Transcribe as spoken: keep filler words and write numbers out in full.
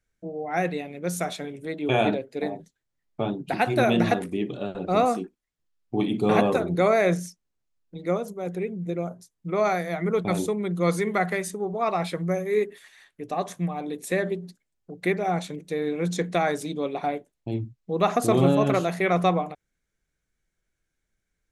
وعادي يعني بس عشان الفيديو وكده فعلا الترند. فعلا ده كتير حتى ده منها حتى بيبقى اه تمثيل ده حتى وإيجار. الجواز الجواز بقى ترند دلوقتي، اللي هو يعملوا فعلا نفسهم متجوزين بقى كده يسيبوا بعض عشان بقى ايه، يتعاطفوا مع اللي اتثابت وكده عشان الريتش بتاعه يزيد ولا حاجة. أيوة. وده حصل في الفترة وش الأخيرة طبعا.